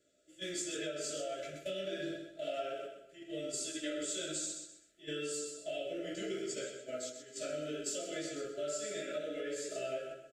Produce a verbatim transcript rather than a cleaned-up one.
things that has uh, confounded uh, people in the city ever since is uh, what do we do with these extra quiet streets? I know that in some ways they're a blessing, and in other ways uh,